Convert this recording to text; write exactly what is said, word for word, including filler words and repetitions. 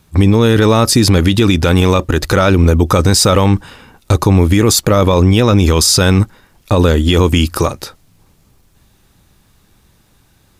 V minulej relácii sme videli Daniela pred kráľom Nebukadnesarom, ako mu vyrozprával nielen jeho sen, ale aj jeho výklad.